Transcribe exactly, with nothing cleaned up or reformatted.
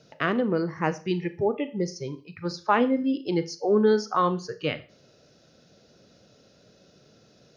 The animal has been reported missing. It was finally in its owner's arms again.